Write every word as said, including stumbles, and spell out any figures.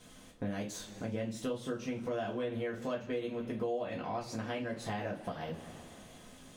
The Knights, again, still searching for that win here. Fletch Baiting with the goal, and Austin Heinrichs had a five.